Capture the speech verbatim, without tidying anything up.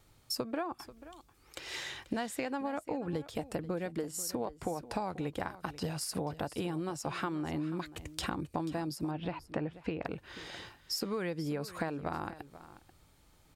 Så bra. Så bra. När sedan våra olikheter börjar bli så påtagliga att vi har svårt att enas och hamna i en maktkamp om vem som har rätt eller fel, så börjar vi ge oss själva